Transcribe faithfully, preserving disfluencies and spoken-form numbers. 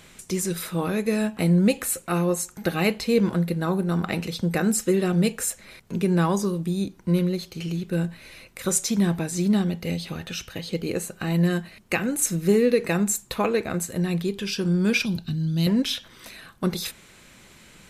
diese Folge ein Mix aus drei Themen und genau genommen eigentlich ein ganz wilder Mix, genauso wie nämlich die liebe Christina Basina, mit der ich heute spreche. Die ist eine ganz wilde, ganz tolle, ganz energetische Mischung an Mensch und ich